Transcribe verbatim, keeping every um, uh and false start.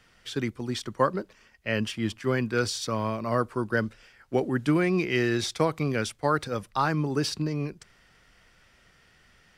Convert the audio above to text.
City Police Department, and she has joined us on our program. What we're doing is talking as part of I'm Listening